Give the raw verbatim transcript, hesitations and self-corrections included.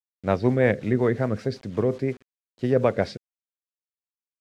Να δούμε λίγο, είχαμε χθες την πρώτη και για Μπακασέτα.